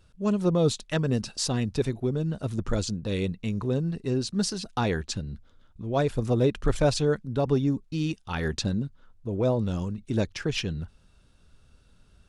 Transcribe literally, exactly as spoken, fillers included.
One of the most eminent scientific women of the present day in England is Missus Ayrton, the wife of the late Professor W E Ayrton, the well-known electrician.